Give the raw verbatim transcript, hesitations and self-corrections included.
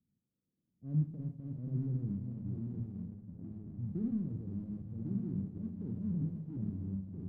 Aynı taraftan arayamayın. Benim nazarımda mesela bir şey, gerçekten bir şey.